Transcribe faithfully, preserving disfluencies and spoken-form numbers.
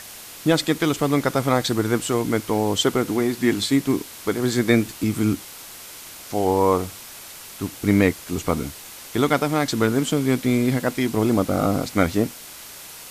Μιας και τέλος πάντων κατάφερα να ξεμπερδέψω με το Separate Ways ντι ελ σι του Resident Evil φορ του remake τέλος πάντων. Και λέω κατάφερα να ξεμπερδέψω διότι είχα κάτι προβλήματα στην αρχή